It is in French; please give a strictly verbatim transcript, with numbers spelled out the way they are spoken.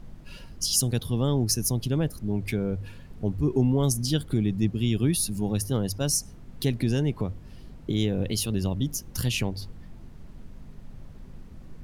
six cent quatre-vingts ou sept cents kilomètres. Donc, euh, on peut au moins se dire que les débris russes vont rester dans l'espace quelques années, quoi. Et, euh, et sur des orbites très chiantes.